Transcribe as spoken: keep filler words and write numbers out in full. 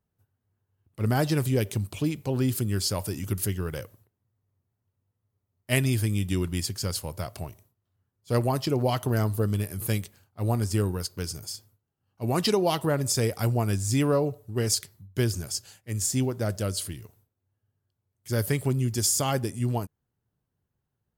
But imagine if you had complete belief in yourself that you could figure it out. Anything you do would be successful at that point. So I want you to walk around for a minute and think, I want a zero risk business. I want you to walk around and say, I want a zero risk business, and see what that does for you. Because I think when you decide that you want